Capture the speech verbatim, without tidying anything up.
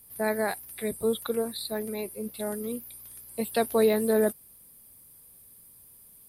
Saga Crepúsculo: Soulmate Eternity está apoyando la